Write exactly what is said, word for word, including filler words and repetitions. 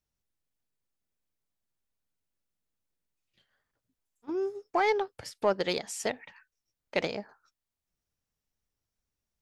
Mm, bueno, pues podría ser, creo.